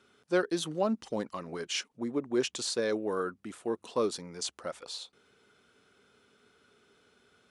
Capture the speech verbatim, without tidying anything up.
There is one point on which we would wish to say a word before closing this preface.